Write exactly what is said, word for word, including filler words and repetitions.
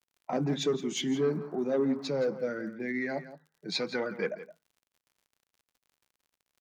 Handik sortu ziren udabitza eta gaindegia esate batera.